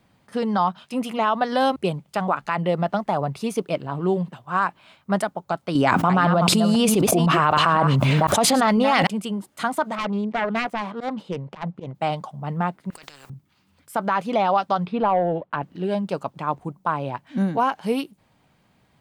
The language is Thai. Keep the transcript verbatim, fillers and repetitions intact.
ขึ้นเนาะจริงๆแล้วมันเริ่มเปลี่ยนจังหวะการเดินมาตั้งแต่วันที่สิบเอ็ดแล้วลุงแต่ว่ามันจะปกติอะประมาณวันที่ยี่สิบกุมภาพันธ์เพราะฉะนั้นเนี่ยจริงๆทั้งสัปดาห์นี้เราน่าจะเริ่มเห็นการเปลี่ยนแปลงของมันมากขึ้นกว่าเดิมสัปดาห์ที่แล้วอะตอนที่เราอัดเรื่องเกี่ยวกับดาวพุธไปอะว่าเฮ้ย